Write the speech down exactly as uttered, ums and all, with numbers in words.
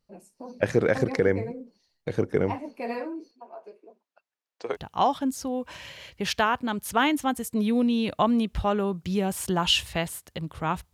Das kommt اخر اخر آخر كلام. كلام اخر كلام. آخر كلام هابقى طفلة. Auch hinzu. Wir starten am zweiundzwanzigsten Juni Omnipollo Bier Slush Fest im Craft